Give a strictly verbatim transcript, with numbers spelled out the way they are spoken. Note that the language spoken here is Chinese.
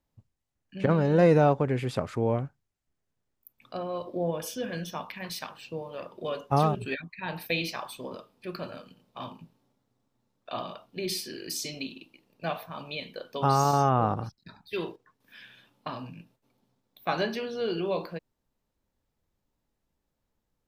人文类嗯，的或者是小说呃，我是很少看小说的，我啊？就主要看非小说的，就可能嗯呃历史、心理那方面的都是都会啊，想就嗯，反正就是如果可以